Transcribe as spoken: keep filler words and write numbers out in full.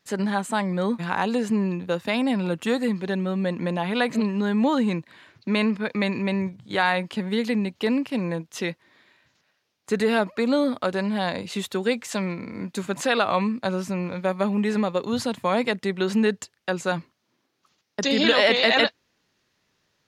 tage den her sang med. Jeg har aldrig sådan været fan af hende eller dyrket hende på den måde, men, men jeg har heller ikke sådan noget imod hende. Men, men, men jeg kan virkelig genkende til, til det her billede og den her historik, som du fortæller om, altså sådan, hvad, hvad hun ligesom har været udsat for, ikke? At det er blevet sådan lidt, altså... At det er det helt okay. At, at, at,